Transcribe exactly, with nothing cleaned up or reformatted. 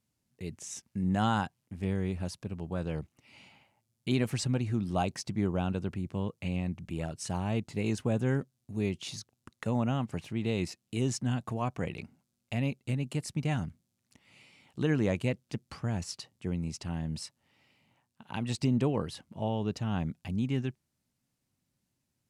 it's not very hospitable weather. You know, for somebody who likes to be around other people and be outside, today's weather, which is going on for three days, is not cooperating. And it and it gets me down. Literally, I get depressed during these times. I'm just indoors all the time. I need other